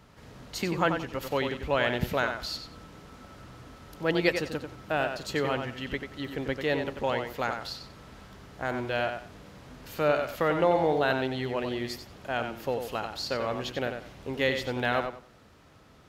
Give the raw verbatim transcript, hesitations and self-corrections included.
two hundred before you deploy any flaps. When you get to, to, uh, to two hundred, you, be you can begin deploying flaps. And uh, for, for a normal landing, you want to use um, full flaps. So I'm just going to engage them now.